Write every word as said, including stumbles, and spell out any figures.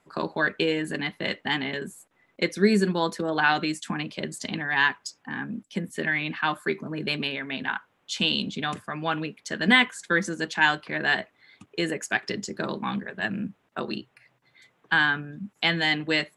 cohort is, and if it then is, it's reasonable to allow these twenty kids to interact, um, considering how frequently they may or may not change, you know, from one week to the next versus a childcare that is expected to go longer than a week. Um, and then with